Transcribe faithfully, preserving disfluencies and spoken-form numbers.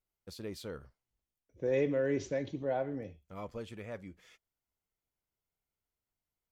Yesterday, sir. Hey, Maurice, thank you for having me. Oh, pleasure to have you.